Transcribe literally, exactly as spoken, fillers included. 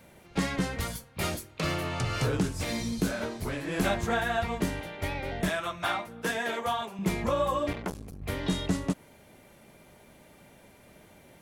Well, it seems that when I travel and I'm out there on the road,